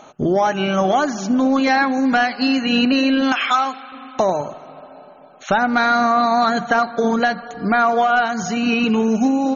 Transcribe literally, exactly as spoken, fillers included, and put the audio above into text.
والوزن يومئذ الحق فمن ثقلت موازينه